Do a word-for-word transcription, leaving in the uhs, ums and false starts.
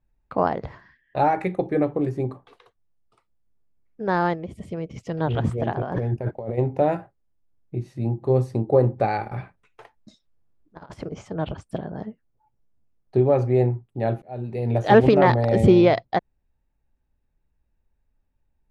¿Cuál? Ah, ¿qué copió Napoli cinco? No, en esta sí metiste una Veinte, arrastrada. treinta, cuarenta y cinco, cincuenta. No, sí metiste una arrastrada, ¿eh? Tú ibas bien. Y al- al- en la Al segunda final, sí, me... a-